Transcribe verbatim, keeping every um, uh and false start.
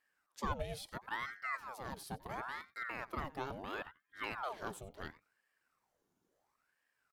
چوبیس اپریل دو ہزار سترہ میں انیتا کا میر یہ نہیں حاصل تھا۔